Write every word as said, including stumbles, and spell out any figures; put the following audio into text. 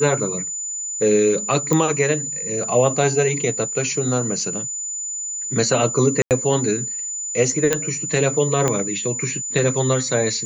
de var. Ee, aklıma gelen e, avantajlar ilk etapta şunlar mesela. Mesela akıllı telefon dedin. Eskiden tuşlu telefonlar vardı. İşte o tuşlu telefonlar sayesinde